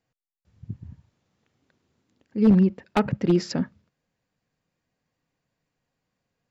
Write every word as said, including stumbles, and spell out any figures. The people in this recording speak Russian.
лимит актриса